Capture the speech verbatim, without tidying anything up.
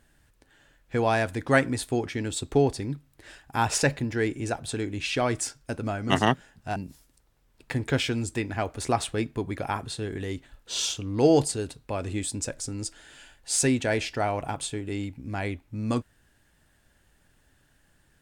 who I have the great misfortune of supporting. Our secondary is absolutely shite at the moment. Uh-huh. Um, concussions didn't help us last week, but we got absolutely slaughtered by the Houston Texans. C J Stroud absolutely made mug.